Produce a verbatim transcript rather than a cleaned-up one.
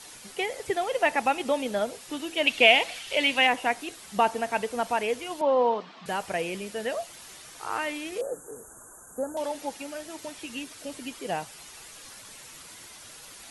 Porque senão ele vai acabar me dominando. Tudo que ele quer, ele vai achar que bater na cabeça na parede e eu vou dar pra ele, entendeu? Aí demorou um pouquinho, mas eu consegui, consegui tirar.